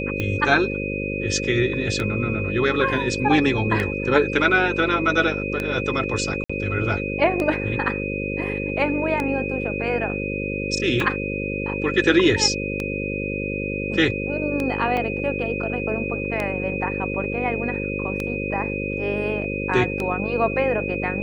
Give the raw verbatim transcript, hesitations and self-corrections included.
y tal, es que eso, no, no, no, no. Yo voy a hablar con, es muy amigo mío. Te, va, te, van, a, te van a mandar a, a tomar por saco, de verdad. Es, ¿sí? Es muy amigo tuyo, Pedro. Sí. ¿Por qué te ríes? ¿Qué? A ver, creo que ahí corres con un poquito de desventaja, porque hay algunas cositas que a de... tu amigo Pedro, que también